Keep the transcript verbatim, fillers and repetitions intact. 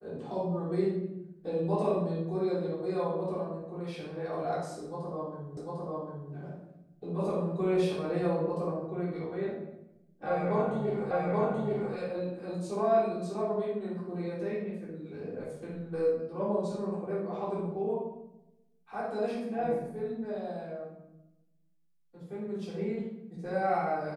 الحب ما بين البطل من كوريا الجنوبية والبطلة من كوريا الشمالية، أو العكس، البطلة من البطلة من البطل من كوريا الشمالية والبطلة من كوريا الجنوبية. آه برضو آه برضو آه ال- الصراع الصراع ما بين الكوريتين في ال- في الدراما والسينما الكورية بيبقى حاضر بقوة. حتى ده شفناه في ايوه. فيلم آه، الفيلم الشهير بتاع